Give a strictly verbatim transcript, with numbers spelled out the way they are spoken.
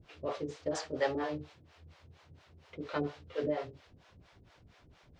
or it's just for the money to come to them.